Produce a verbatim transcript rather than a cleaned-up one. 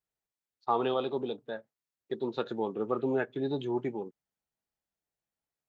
सामने वाले को भी लगता है कि तुम सच बोल रहे हो, पर तुम एक्चुअली तो झूठ ही बोल